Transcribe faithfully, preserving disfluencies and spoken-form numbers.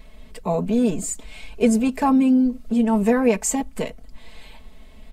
obese, it's becoming, you know, very accepted.